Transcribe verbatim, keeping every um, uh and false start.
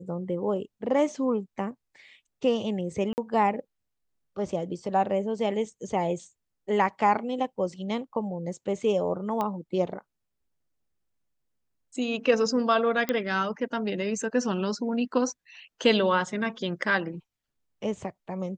donde voy. Resulta que en ese lugar, pues si has visto las redes sociales, o sea, es la carne la cocinan como una especie de horno bajo tierra. Sí, que eso es un valor agregado que también he visto que son los únicos que lo hacen aquí en Cali. Exactamente.